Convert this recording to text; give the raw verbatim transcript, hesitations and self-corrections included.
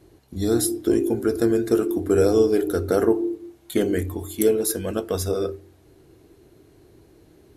Ya estoy completamente recuperado del catarro que me cogía la semana pasada.